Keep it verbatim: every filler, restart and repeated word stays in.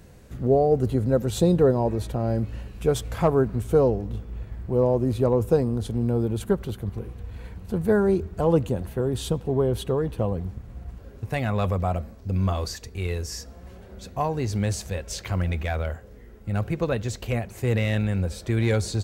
wall that you've never seen during all this time, just covered and filled with all these yellow things, and you know that a script is complete. It's a very elegant, very simple way of storytelling. The thing I love about it the most is all these misfits coming together. You know, people that just can't fit in in the studio system.